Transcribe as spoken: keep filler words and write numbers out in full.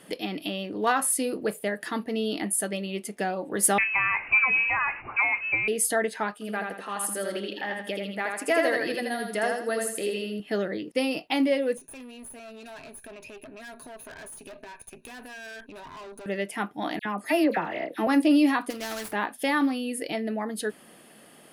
in a lawsuit with their company, and so they needed to go resolve that. They started talking about the possibility of getting back together, even though Doug was dating Hillary. They ended with me saying, you know, it's going to take a miracle for us to get back together. You know, I'll go to the temple and I'll pray about it. And one thing you have to know is that families in the Mormon church